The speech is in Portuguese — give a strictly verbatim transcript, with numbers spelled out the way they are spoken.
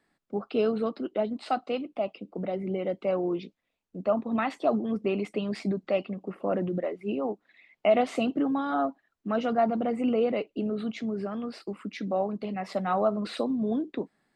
porque os outros, a gente só teve técnico brasileiro até hoje. Então, por mais que alguns deles tenham sido técnico fora do Brasil, era sempre uma, uma jogada brasileira. E nos últimos anos, o futebol internacional avançou muito